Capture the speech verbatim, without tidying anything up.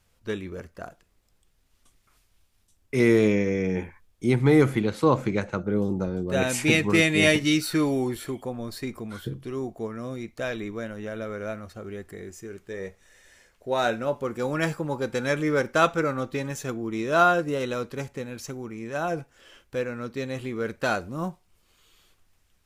de libertad? Eh, y es medio filosófica esta pregunta, me parece, También tiene porque allí su, su como sí, como su truco, ¿no? Y tal, y bueno, ya la verdad no sabría qué decirte cuál, ¿no? Porque una es como que tener libertad pero no tienes seguridad, y ahí la otra es tener seguridad pero no tienes libertad, ¿no?